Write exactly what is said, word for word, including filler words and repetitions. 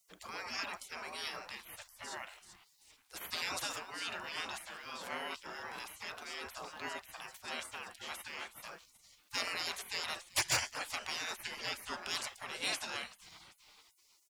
The going out and coming in is authority. The sounds of the world around us are all very harmonious headlines and lyrics that are placed in our passive accent. Then an outsider, we can balance our accent beats pretty easily.